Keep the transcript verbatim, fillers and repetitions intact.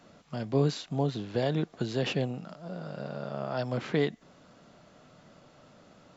My most most valued possession uh I'm afraid